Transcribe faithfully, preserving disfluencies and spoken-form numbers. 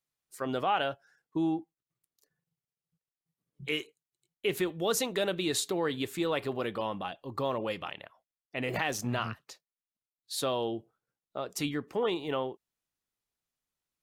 from Nevada, who it, if it wasn't going to be a story, you feel like it would have gone by, gone away by now. And it has not. So uh, to your point, you know,